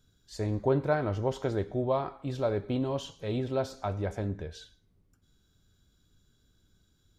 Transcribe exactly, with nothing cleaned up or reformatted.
Se encuentra en los bosques de Cuba, Isla de Pinos e islas adyacentes.